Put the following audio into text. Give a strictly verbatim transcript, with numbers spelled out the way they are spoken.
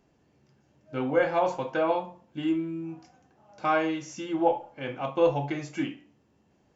The Warehouse Hotel Lim Tai See Walk and Upper Hokkien Street